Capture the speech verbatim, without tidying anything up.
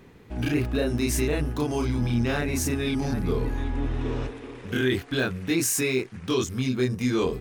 resplandecerán como luminares en el mundo. Resplandece dos mil veintidós.